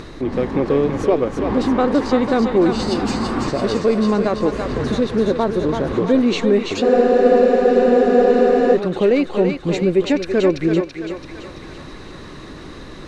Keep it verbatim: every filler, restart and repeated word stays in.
Tak, no to słabe. Myśmy bardzo chcieli tam pójść. My się boimy mandatów. Słyszeliśmy, że bardzo duże. Byliśmy przed tą kolejką, myśmy wycieczkę robili.